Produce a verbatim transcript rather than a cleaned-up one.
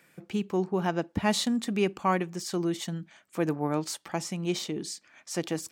people who have a passion to be a part of the solution for the world's pressing issues, such as